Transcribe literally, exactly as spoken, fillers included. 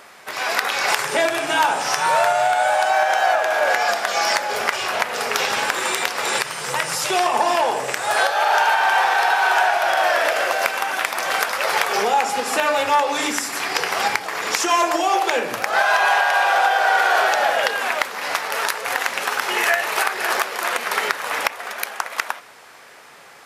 Kevin Nash. And Scott Hall. And last but certainly not least, Sean Waldman.